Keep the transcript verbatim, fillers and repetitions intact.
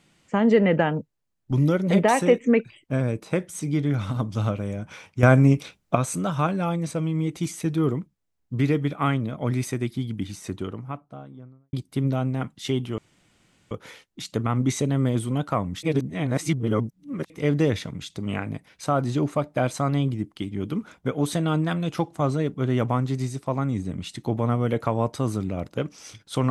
Sence neden? Bunların E, dert hepsi, etmek. evet, hepsi giriyor abla araya. Yani aslında hala aynı samimiyeti hissediyorum. Birebir aynı o lisedeki gibi hissediyorum. Hatta yanına gittiğimde annem şey diyor. İşte ben bir sene mezuna kalmıştım. En nasip böyle evde yaşamıştım yani. Sadece ufak dershaneye gidip geliyordum. Ve o sene annemle çok fazla böyle yabancı dizi falan izlemiştik. O bana böyle kahvaltı hazırlardı. Sonra